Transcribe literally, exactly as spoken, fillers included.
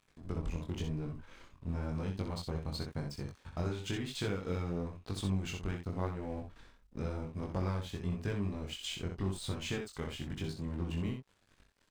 na porządku dziennym. No i to ma swoje konsekwencje. Ale rzeczywiście to, co mówisz o projektowaniu, no, balansie intymność plus sąsiedzkość i bycie z tymi ludźmi,